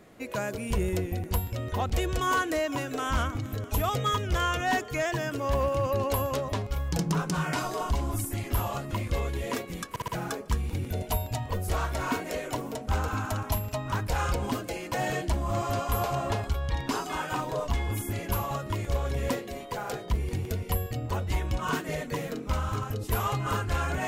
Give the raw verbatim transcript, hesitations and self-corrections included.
Ikagiye Otimane mema Chioma mnare kele mo Amara wa musino di onye di kagi Otaka lerumba Akamu di nenuo Amara wa musino di onye di kagi Otimane mema Chioma mnare